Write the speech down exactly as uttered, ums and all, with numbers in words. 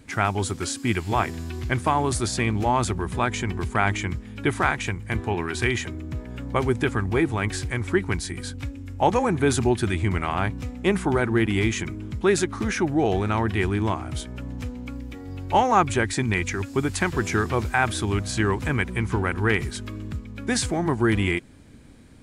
travels at the speed of light, and follows the same laws of reflection, refraction, diffraction, and polarization, but with different wavelengths and frequencies. Although invisible to the human eye, infrared radiation plays a crucial role in our daily lives. All objects in nature with a temperature of absolute zero emit infrared rays. This form of radiation